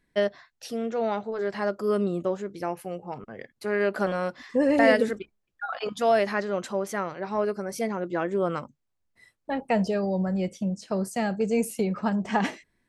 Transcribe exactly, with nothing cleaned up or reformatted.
的听众啊，或者他的歌迷都是比较疯狂的人，就是可能大家就是比较 enjoy 他这种抽象，然后就可能现场就比较热闹。那感觉我们也挺抽象的，毕竟喜欢他。